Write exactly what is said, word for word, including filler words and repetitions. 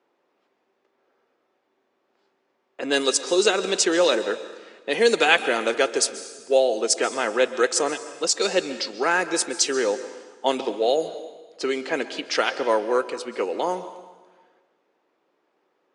And then let's close out of the material editor. Now here in the background, I've got this wall that's got my red bricks on it. Let's go ahead and drag this material onto the wall so we can kind of keep track of our work as we go along.